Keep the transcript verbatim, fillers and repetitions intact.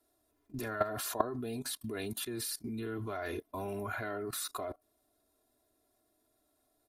There are four bank branches nearby on Harlescott.